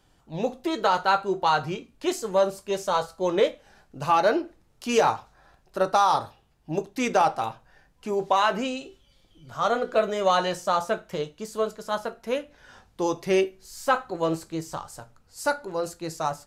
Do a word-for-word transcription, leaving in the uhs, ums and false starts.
मुक्तिदाता की उपाधि किस वंश के शासकों ने धारण किया? त्रतार मुक्तिदाता की उपाधि धारण करने वाले शासक थे, किस वंश के शासक थे? तो थे शक वंश के शासक। शक वंश के शासक